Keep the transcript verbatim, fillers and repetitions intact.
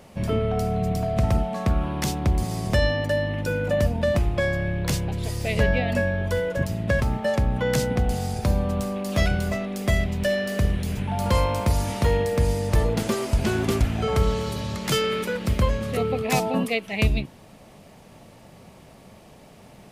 Pasok kayo dyan. So paghapon kahit tahimik.